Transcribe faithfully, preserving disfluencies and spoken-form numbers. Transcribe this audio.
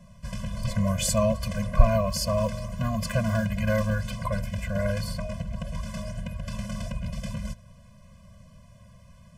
Some more salt, a big pile of salt. That one's kind of hard to get over. It took quite a few tries.